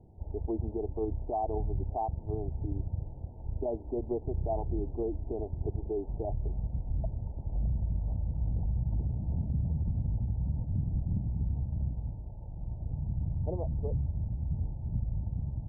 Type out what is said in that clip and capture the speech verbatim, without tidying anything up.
if we can get a bird shot over the top of her and she does good with it, that'll be a great finish to today's session. Put him up quick.